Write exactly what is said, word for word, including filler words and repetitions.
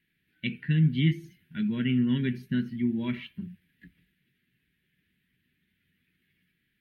é Candice, agora em longa distância de Washington.